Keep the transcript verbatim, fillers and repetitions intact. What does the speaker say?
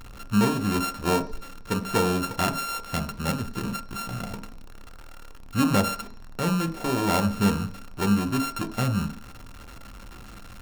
Mobius was controlled acts and medicines to have. You must only call on him when you wish to end.